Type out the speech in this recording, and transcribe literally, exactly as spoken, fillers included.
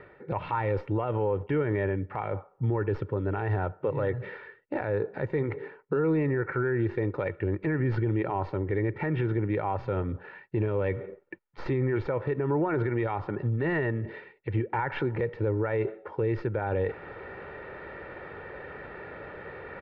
the highest level of doing it and probably more discipline than I have. But yeah. like, yeah, I think early in your career, you think like doing interviews is going to be awesome. Getting attention is going to be awesome. You know, like seeing yourself hit number one is going to be awesome. And then if you actually get to the right place about it,